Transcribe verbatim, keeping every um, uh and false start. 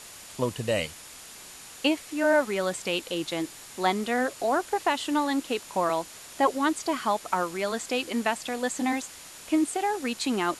Flow today. If you're a real estate agent, lender, or professional in Cape Coral that wants to help our real estate investor listeners, consider reaching out